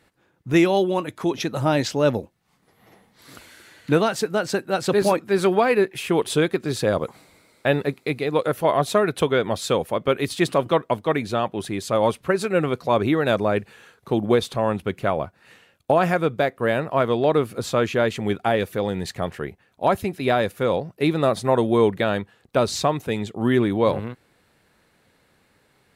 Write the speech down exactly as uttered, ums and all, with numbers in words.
They all want to coach at the highest level. Now, that's a, that's a, that's a there's, point. There's a way to short-circuit this, Albert. And again, look, if I, I'm sorry to talk about myself, but it's just I've got I've got examples here. So I was president of a club here in Adelaide called West Torrens Bacalla. I have a background, I have a lot of association with A F L in this country. I think the A F L, even though it's not a world game, does some things really well. Mm-hmm.